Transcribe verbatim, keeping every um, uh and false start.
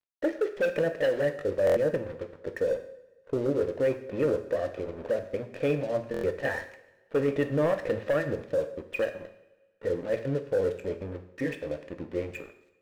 This was taken up directly by the other members of the patrol, who, with a great deal of barking and grunting, came on to the attack, for they did not confine themselves to threatening. Their life in the forest making them fierce enough to be dangerous.